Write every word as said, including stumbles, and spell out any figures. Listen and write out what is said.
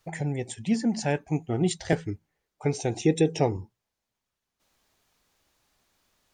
können wir zu diesem Zeitpunkt noch nicht treffen, konstatierte Tom.